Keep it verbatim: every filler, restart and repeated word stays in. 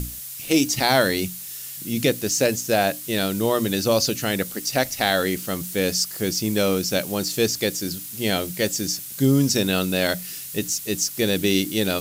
hates Harry. You get the sense that, you know, Norman is also trying to protect Harry from Fisk because he knows that once Fisk gets his, you know, gets his goons in on there, it's it's going to be, you know,